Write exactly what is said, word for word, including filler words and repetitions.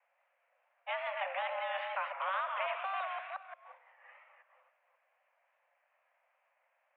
This is the good news for all people.